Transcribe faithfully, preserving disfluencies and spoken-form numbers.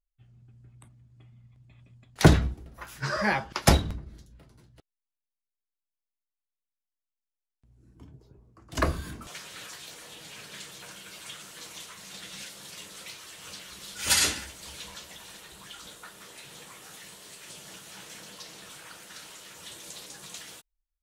Crap.